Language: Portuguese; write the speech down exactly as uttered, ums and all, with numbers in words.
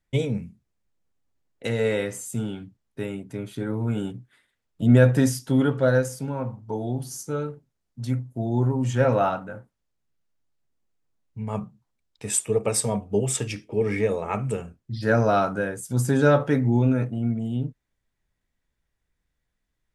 Sim, É, sim, tem, tem um cheiro ruim. E minha textura parece uma bolsa de couro gelada. uma textura parece uma bolsa de couro gelada. Gelada. É. Se você já pegou, né, em mim,